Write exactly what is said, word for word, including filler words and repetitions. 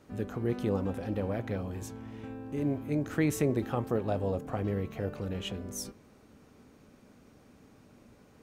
The curriculum of EndoEcho is in increasing the comfort level of primary care clinicians.